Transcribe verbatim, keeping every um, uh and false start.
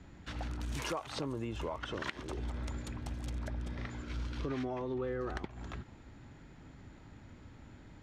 drop some of these rocks on you. Put them all the way around.